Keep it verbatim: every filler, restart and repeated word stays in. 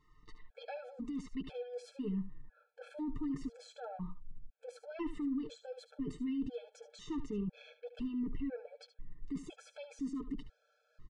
The oval disc became a sphere. The four points of the star, the square from which those points radiated, shutting, became the pyramid. The six faces of the